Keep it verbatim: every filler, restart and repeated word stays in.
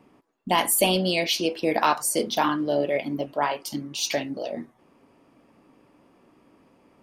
That same year she appeared opposite John Loder in "The Brighton Strangler".